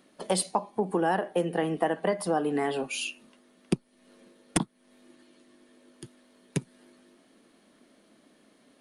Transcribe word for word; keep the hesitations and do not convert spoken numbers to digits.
És poc popular entre intèrprets balinesos.